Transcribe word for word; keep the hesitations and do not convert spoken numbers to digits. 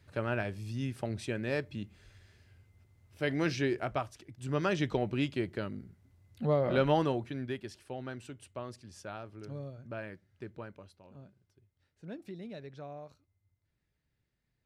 comment la vie fonctionnait. Puis, fait que moi, j'ai, à partir du moment que j'ai compris que comme ouais, ouais. le monde n'a aucune idée qu'est-ce qu'ils font, même ceux que tu penses qu'ils savent, là, ouais, ouais. ben, t'es pas imposteur. Ouais. C'est le même feeling avec genre.